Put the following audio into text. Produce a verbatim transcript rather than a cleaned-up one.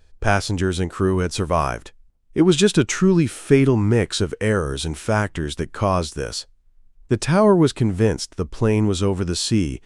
Passengers and crew had survived. It was just a truly fatal mix of errors and factors that caused this. The tower was convinced the plane was over the sea